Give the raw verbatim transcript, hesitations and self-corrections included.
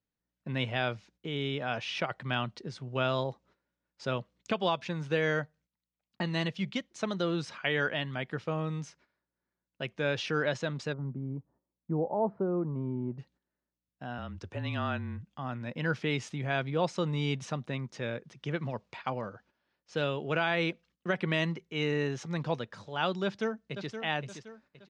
and they have a uh, shock mount as well. So a couple options there. And then if you get some of those higher end microphones, like the Shure S M seven B, you will also need, um, depending on, on the interface that you have, you also need something to, to give it more power. So what I recommend is something called a cloud lifter. It lifter, just adds lifter,